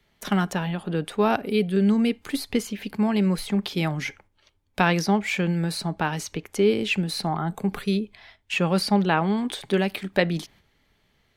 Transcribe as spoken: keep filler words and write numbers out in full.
à l'intérieur de toi et de nommer plus spécifiquement l'émotion qui est en jeu. Par exemple, je ne me sens pas respectée, je me sens incompris, je ressens de la honte, de la culpabilité.